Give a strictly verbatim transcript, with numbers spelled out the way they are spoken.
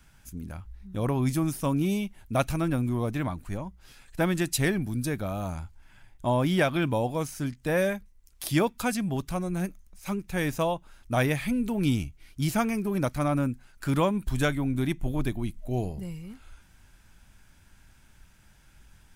있습니다. 여러 의존성이 나타나는 연구 결과들이 많고요. 그다음에 이제 제일 문제가 어, 이 약을 먹었을 때 기억하지 못하는 행, 상태에서 나의 행동이 이상 행동이 나타나는 그런 부작용들이 보고되고 있고 네.